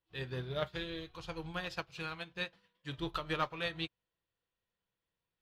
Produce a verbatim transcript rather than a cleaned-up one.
Eh, desde hace cosa de un mes aproximadamente, YouTube cambió la polémica